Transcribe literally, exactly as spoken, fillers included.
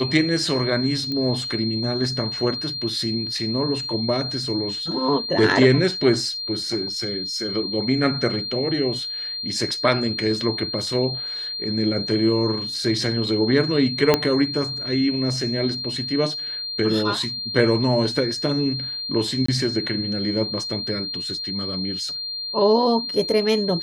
tienes organismos criminales tan fuertes, pues si, si no los combates o los no, claro. detienes, pues, pues se, se, se dominan territorios y se expanden, que es lo que pasó en el anterior seis años de gobierno, y creo que ahorita hay unas señales positivas, pero, sí, pero no, está, están los índices de criminalidad bastante altos, estimada Mirza. Oh, qué tremendo.